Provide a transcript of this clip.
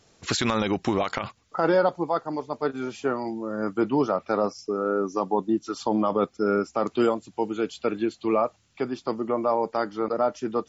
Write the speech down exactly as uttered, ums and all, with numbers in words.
profesjonalnego pływaka? Kariera pływaka można powiedzieć, że się wydłuża. Teraz zawodnicy są nawet startujący powyżej czterdziestu lat. Kiedyś to wyglądało tak, że raczej do